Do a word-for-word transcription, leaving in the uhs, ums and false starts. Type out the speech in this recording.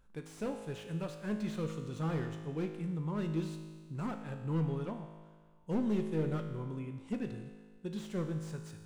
That selfish and thus antisocial desires awake in the mind is not abnormal at all. Only if they are not normally inhibited, the disturbance sets in.